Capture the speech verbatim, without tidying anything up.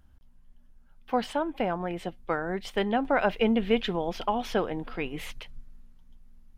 For some families of birds, the number of individuals also increased.